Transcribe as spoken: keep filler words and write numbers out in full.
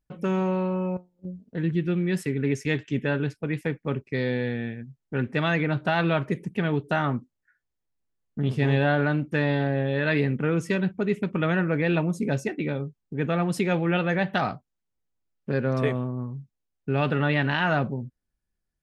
harto el YouTube Music, le quisiera quitar el Spotify porque, por el tema de que no estaban los artistas que me gustaban. En Ujú. general, antes era bien reducido el Spotify, por lo menos lo que es la música asiática, porque toda la música popular de acá estaba, Sí. pero lo otro no había nada, pues.